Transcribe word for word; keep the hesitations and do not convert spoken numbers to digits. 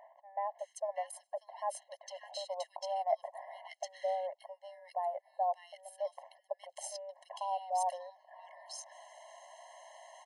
massive tunnels attached to a table of granite, and there it gleamed by itself in the midst of the cave's calm waters.